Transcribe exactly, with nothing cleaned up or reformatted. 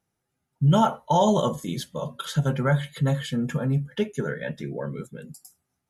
Not all of these books have a direct connection to any particular anti-war movement.